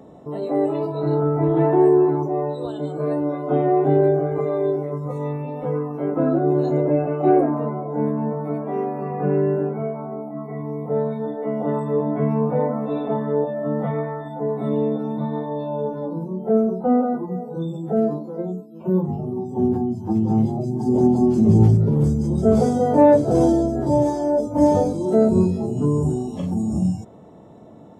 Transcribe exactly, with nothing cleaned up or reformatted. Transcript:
How do you feel he's gonna? You want another one?